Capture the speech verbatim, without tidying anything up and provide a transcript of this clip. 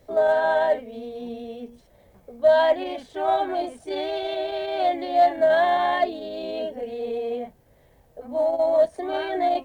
Ловить в большом селе на игре, восьмины